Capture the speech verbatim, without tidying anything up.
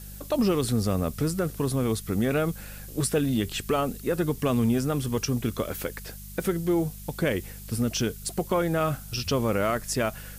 Dobrze rozwiązana. Prezydent porozmawiał z premierem, ustalili jakiś plan. Ja tego planu nie znam, zobaczyłem tylko efekt. Efekt był ok, to znaczy spokojna, rzeczowa reakcja.